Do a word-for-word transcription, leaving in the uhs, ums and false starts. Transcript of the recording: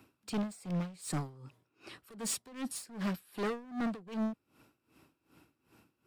emptiness in my soul, for the spirits who have flown on the wing